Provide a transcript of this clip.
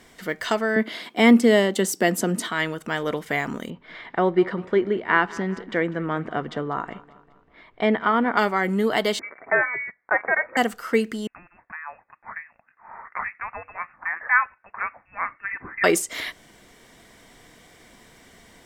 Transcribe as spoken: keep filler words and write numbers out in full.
to recover, and to just spend some time with my little family. I will be completely absent during the month of July. In honor of our new edition set of creepy voice.